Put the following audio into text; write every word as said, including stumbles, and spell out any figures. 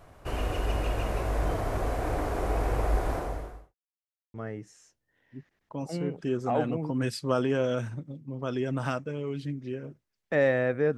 Mas Com com certeza, né? No alguns. começo valia, não valia nada, hoje em dia É verdade.